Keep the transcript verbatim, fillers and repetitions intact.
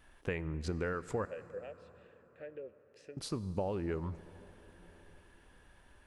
things in their forehead, perhaps, kind of sense of volume.